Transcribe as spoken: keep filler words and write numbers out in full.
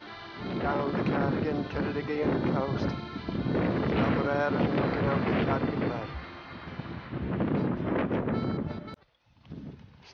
Download the cardigan, turn it again, coast. Stop there and looking out the cardigan bed.